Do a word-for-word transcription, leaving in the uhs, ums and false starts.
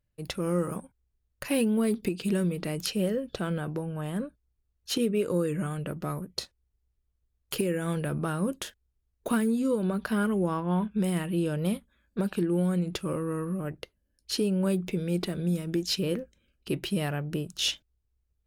i Tororo, ka ing'wec pi kilomita acel taon abong'wen, ci ibiyo i roundabout. Ki roundabout, kwany yo ma kato woko me aryone ma kilwongo ni Tororo road, ci ing'wec pi mita mia abicel ki pyera abic.